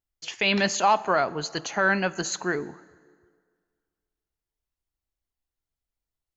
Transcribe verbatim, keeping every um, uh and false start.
famous opera was The Turn of the Screw?